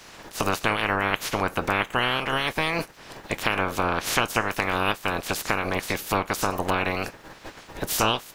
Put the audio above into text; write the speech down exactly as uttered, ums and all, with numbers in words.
so there's no interaction with the background or anything. It kind of uh, shuts everything off, and it just kind of makes you focus on the lighting itself.